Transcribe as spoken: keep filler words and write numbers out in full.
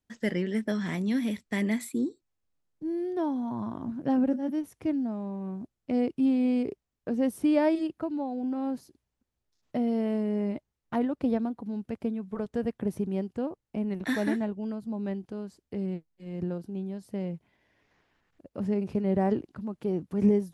Los terribles dos años están así. No, la verdad es que no. Eh, y, o sea, sí hay como unos, eh, hay lo que llaman como un pequeño brote de crecimiento en el cual en Ajá. algunos momentos eh, eh, los niños se, o sea, en general, como que pues les